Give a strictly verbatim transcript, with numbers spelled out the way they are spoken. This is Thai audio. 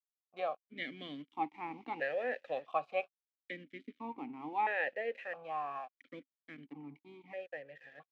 เดี๋ยว เนี่ยหมอขอถามก่อนนะว่า ขอ ขอเช็กเป็น Physical ก่อนเนาะว่า ได้ทานยาครบตามจำนวนที่ให้ไปไหมคะ?